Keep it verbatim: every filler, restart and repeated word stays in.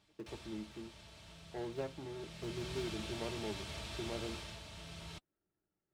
Çok mümkün. Olacak mı? Emin değilim. Umarım olur. Umarım